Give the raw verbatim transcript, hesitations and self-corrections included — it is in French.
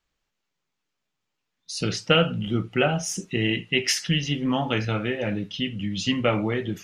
Ce stade de place est exclusivement réservé à l'équipe du Zimbabwe de football.